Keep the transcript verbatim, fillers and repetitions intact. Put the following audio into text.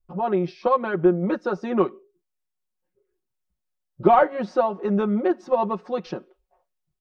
Guard yourself in the mitzvah of affliction.